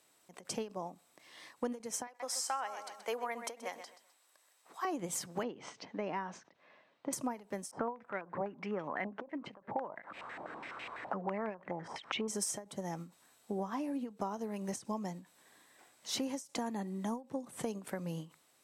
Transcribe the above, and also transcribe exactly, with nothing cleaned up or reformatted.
at the table. When the disciples saw it, they were indignant. "Why this waste?" they asked. "This might have been sold for a great deal and given to the poor." Aware of this, Jesus said to them, "Why are you bothering this woman? She has done a noble thing for me.